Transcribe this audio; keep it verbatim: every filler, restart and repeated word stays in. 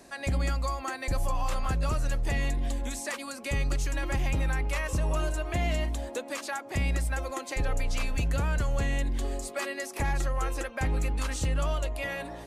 My nigga, we on go, my nigga, for all of my doors in the pen. You said you was gang, but you never hanged, and I guess it was a man. The picture I paint, it's never gonna change. R P G, we gonna win. Spending this cash around to the back, we can do this shit all again.